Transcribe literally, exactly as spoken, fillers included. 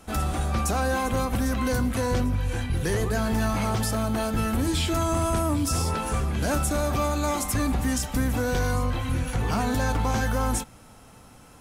Tired of the blame game, lay down your arms and ammunitions. Let everlasting peace prevail, and let bygones